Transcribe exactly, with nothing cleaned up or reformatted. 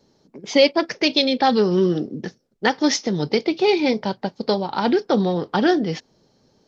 性格的に多分、なくしても出てけえへんかったことはあると思う、あるんです。